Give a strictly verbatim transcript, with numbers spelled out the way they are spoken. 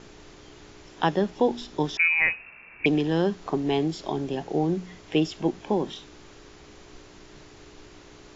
Other folks also had similar comments on their own Facebook posts.